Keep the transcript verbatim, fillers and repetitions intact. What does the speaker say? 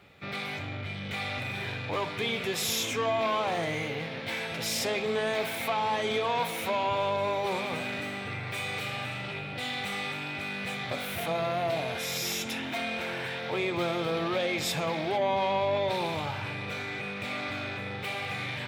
will be destroyed to signify your fall. But first we will erase her wall.